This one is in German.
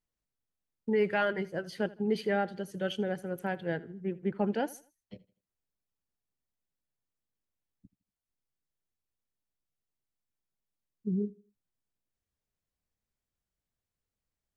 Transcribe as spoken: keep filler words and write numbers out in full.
Nee, gar nicht. Also ich hatte nicht erwartet, dass die Deutschen mehr besser bezahlt werden. Wie, wie kommt das? Mhm.